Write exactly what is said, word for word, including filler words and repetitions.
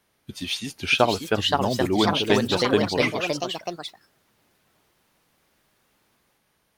Petit-fils de Charles Ferdinand de Lowenstein-Wurtemberg-Rochefort.